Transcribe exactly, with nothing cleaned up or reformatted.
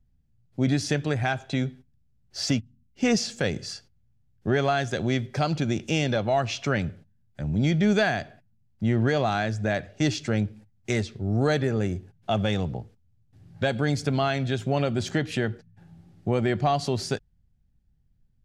We just simply have to seek His face, realize that we've come to the end of our strength. And when you do that, you realize that His strength is readily available. That brings to mind just one of the scripture where the apostle said,